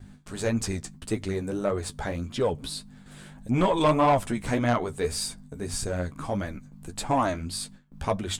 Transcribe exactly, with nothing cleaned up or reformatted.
presented, particularly in the lowest paying jobs. And not long after he came out with this, this uh, comment, the Times published